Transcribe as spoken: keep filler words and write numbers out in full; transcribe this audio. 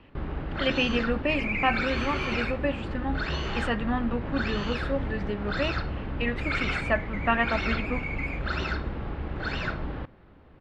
Les pays développés, ils n'ont pas besoin de se développer justement, et ça demande beaucoup de ressources de se développer, et le truc c'est que ça peut paraître un peu hypocrite.